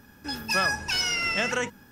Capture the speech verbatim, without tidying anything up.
Vamos. Entra aqui.